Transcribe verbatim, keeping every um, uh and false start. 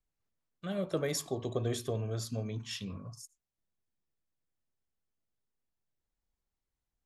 Não, eu também escuto quando eu estou nos meus momentinhos.